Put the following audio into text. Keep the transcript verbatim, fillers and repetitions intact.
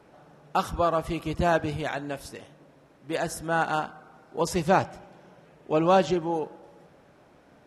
أخبر في كتابه عن نفسه بأسماء وصفات، والواجب